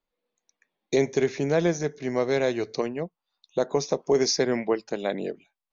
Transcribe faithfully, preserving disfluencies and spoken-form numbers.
Entre finales de primavera y otoño, la costa puede ser envuelta en la niebla.